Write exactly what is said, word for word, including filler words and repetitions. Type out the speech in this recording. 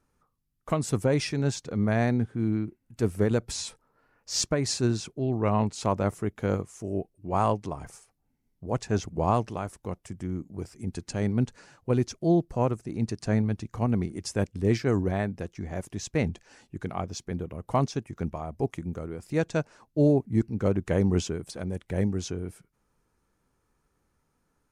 conservationist, a man who develops spaces all around South Africa for wildlife. What has wildlife got to do with entertainment? Well, it's all part of the entertainment economy. It's that leisure rand that you have to spend. You can either spend it on a concert, you can buy a book, you can go to a theatre, or you can go to game reserves, and that game reserve